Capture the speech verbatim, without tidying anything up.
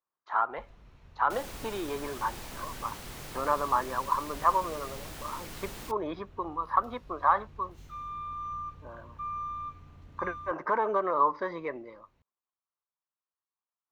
자매? 자매끼리 얘기를 많이 해요. 막 전화도 많이 하고 한번 잡으면은 뭐 한 십 분, 이십 분, 뭐 삼십 분, 사십 분. 어, 그런, 그런 거는 없어지겠네요.